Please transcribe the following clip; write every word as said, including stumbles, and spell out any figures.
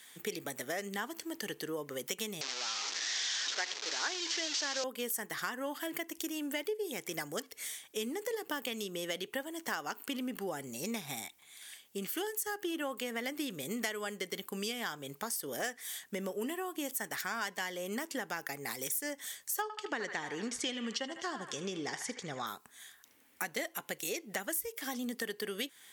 පිළිබඳව නවතම තොරතුරු ඔබ වෙත ගෙනෙනවා. රටපුරා ඉන්ෆ්ලුවෙන්සා රෝගය සඳහා රෝහල්ගත කිරීම වැඩි වී ඇති නමුත් එන්නත ලබා ගැනීමේ වැඩි ප්‍රවණතාවක් පිළිඹුවන්නේ නැහැ. ඉන්ෆ්ලුවෙන්සා බී රෝගය වැළඳීමෙන් දරුවන් දෙදෙනෙකු මිය යාමෙන් පසුව මෙම උණ රෝගය සඳහා අදාළ එන්නත් ලබා ගන්නා ලෙස සෞඛ්‍ය බලධාරීන් සියලුම ජනතාවගෙන් ඉල්ලා සිටිනවා. අද අපගේ දවසේ කාලීන තොරතුරු